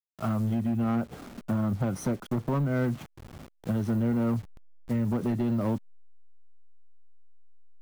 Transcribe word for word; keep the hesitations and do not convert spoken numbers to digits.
Um, you do not um, have sex before marriage. That is a no-no. And what they did in the Old